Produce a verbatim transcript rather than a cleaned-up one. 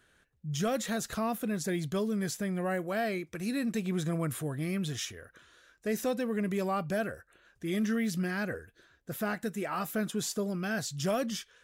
Judge has confidence that he's building this thing the right way, but he didn't think he was going to win four games this year. They thought they were going to be a lot better. The injuries mattered. The fact that the offense was still a mess. Judge